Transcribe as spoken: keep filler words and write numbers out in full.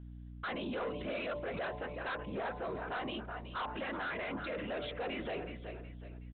आणि यौधेय प्रजासत्ताक या संस्थांनी आपल्या नाण्यांचेर लष्करी सैनिक